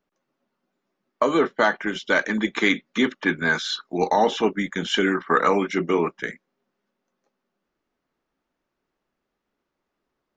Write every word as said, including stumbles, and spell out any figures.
Other factors that indicate giftedness will also be considered for eligibility.